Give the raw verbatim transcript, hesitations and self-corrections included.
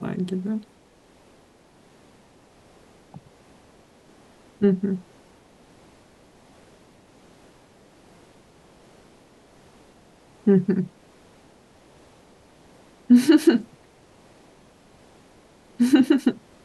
var gibi. Hı hı. Hı hı.